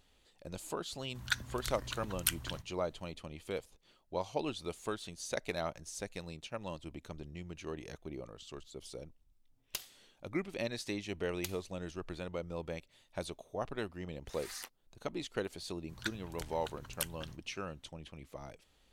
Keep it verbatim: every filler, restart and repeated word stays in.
And the first lien, first out term loan due July twenty twenty-five, while holders of the first lien, second out, and second lien term loans would become the new majority equity owners, sources have said. A group of Anastasia Beverly Hills lenders represented by Milbank has a cooperative agreement in place. The company's credit facility, including a revolver and term loan, mature in twenty twenty-five.